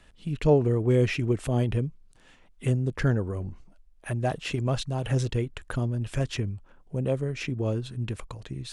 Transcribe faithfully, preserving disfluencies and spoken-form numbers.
He told her where she would find him, in the Turner room, and that she must not hesitate to come and fetch him whenever she was in difficulties.